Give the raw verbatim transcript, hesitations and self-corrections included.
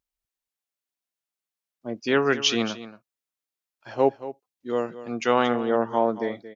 My dear Regina, I hope you're enjoying your holiday.